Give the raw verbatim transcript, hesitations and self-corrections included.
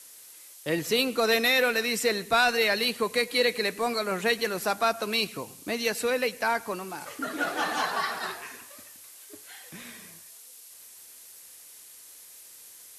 El cinco de enero le dice el padre al hijo, ¿qué quiere que le ponga a los reyes los zapatos, mi hijo? Media suela y taco nomás.